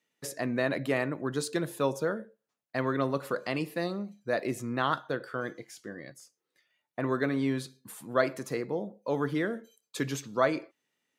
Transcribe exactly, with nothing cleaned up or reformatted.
And then again, we're just going to filter and we're going to look for anything that is not their current experience. And we're going to use write to table over here to just write